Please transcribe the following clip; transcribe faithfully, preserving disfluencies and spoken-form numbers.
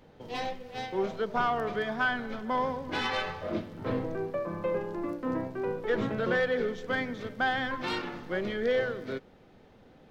Who's the power behind the moon? It's the lady who swings the band when you hear the